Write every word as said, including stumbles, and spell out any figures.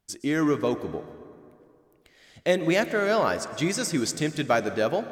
It's irrevocable. And we have to realize, Jesus, he was tempted by the devil.